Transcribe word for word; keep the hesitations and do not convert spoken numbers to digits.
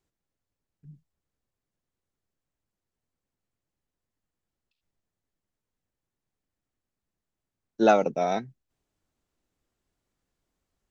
La verdad,